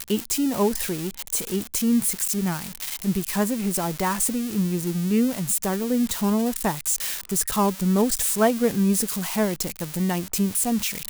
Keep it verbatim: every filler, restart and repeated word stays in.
eighteen oh three to eighteen sixty-nine, and because of his audacity in using new and startling tonal effects, was called the most flagrant musical heretic of the nineteenth century.